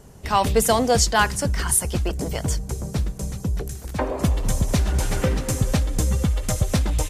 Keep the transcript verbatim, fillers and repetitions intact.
Kauf besonders stark zur Kasse gebeten wird.